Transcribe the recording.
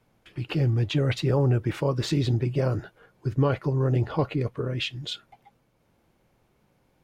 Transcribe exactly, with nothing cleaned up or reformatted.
became majority owner before the season began, with Michael running hockey operations.